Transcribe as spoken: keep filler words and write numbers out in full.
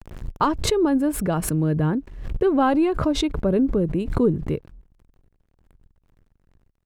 اَتھ چھِ منٛزس گاسہٕ مٲدان تہٕ واریاہ خۄشٕکۍ پرن پٲتی کُلۍ تہِ۔